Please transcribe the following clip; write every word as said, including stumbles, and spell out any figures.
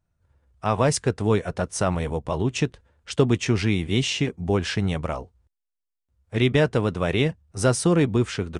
А Васька твой от отца моего получит, чтобы чужие вещи больше не брал. Ребята во дворе, за ссорой бывших друзей,